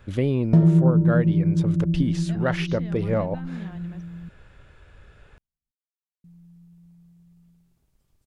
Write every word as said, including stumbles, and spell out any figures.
vain four guardians of the peace rushed up the hill.